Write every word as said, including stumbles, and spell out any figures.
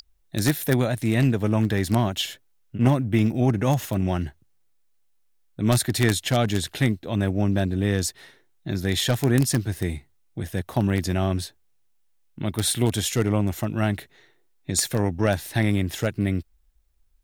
as if they were at the end of a long day's march, not being ordered off on one. The musketeers' chargers clinked on their worn bandoliers as they shuffled in sympathy with their comrades in arms. Michael Slaughter strode along the front rank, his feral breath hanging in threatening